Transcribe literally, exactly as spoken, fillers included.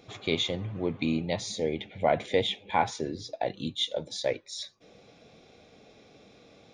Certification would be necessary to provide fish passes at each of the sites.